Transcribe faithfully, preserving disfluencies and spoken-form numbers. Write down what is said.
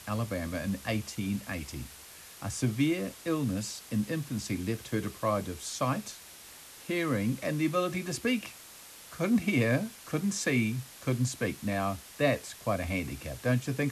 Alabama in eighteen eighty. A severe illness in infancy left her deprived of sight, hearing, and the ability to speak. Couldn't hear, couldn't see, couldn't speak. Now, that's quite a handicap, don't you think?